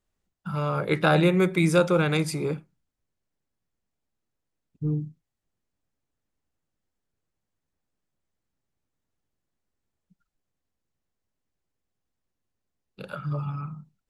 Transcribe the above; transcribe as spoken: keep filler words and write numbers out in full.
हाँ, इटालियन में पिज्ज़ा तो रहना ही चाहिए। हम्म। हाँ,